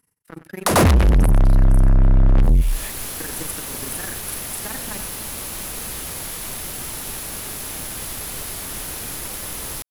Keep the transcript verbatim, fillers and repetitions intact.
from previous irresistible dessert. Start by